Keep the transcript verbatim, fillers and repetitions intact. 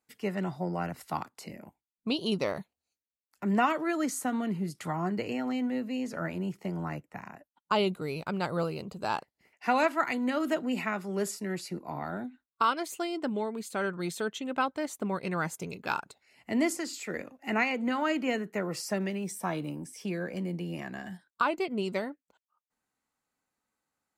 given a whole lot of thought to. Me either. I'm not really someone who's drawn to alien movies or anything like that. I agree. I'm not really into that. However, I know that we have listeners who are. Honestly, the more we started researching about this, the more interesting it got. And this is true. And I had no idea that there were so many sightings here in Indiana. I didn't either.